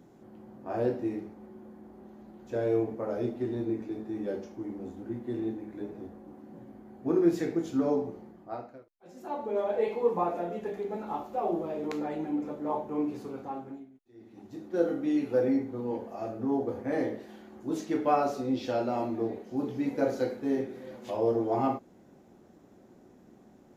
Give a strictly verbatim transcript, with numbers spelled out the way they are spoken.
आए थे, चाहे वो पढ़ाई के लिए निकले थे या कोई मजदूरी के लिए निकले थे। उनमें से कुछ लोग आकर। अच्छा साहब, एक और बात, अभी तकरीबन हफ्ता हुआ है लोनाई में मतलब लॉकडाउन की सूरत हाल बनी। जितने भी गरीब लोग हैं उसके पास इंशाल्लाह हम लोग खुद भी कर सकते और वहाँ